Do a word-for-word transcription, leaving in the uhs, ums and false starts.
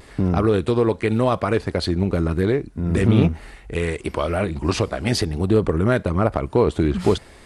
Mm. Hablo de todo lo que no aparece casi nunca en la tele, de mm-hmm. mí, eh, y puedo hablar incluso también sin ningún tipo de problema de Tamara Falcó, estoy dispuesto.